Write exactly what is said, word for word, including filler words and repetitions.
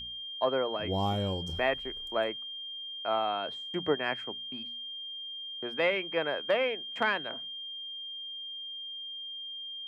other like wild magic, like uh, supernatural beasts, because they ain't gonna, they ain't trying to